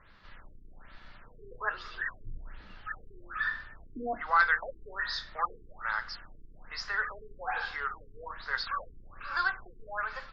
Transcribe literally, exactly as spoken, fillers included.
Well, you either know Force or Max. Is there anyone here who warns their soul? Louis Moore was a